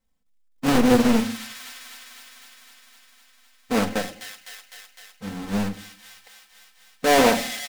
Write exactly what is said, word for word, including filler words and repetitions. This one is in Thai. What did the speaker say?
อืมอืมอืมอืมครับอืมก็